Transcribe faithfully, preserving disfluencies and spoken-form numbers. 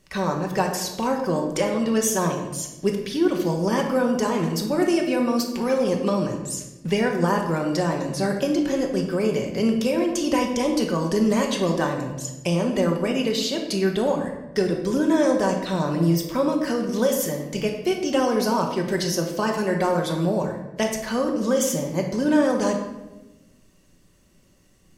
Com have got sparkle down to a science with beautiful lab-grown diamonds worthy of your most brilliant moments. Their lab-grown diamonds are independently graded and guaranteed identical to natural diamonds, and they're ready to ship to your door. Go to Blue Nile dot com and use promo code LISTEN to get fifty dollars off your purchase of five hundred dollars or more. That's code LISTEN at Blue Nile dot com.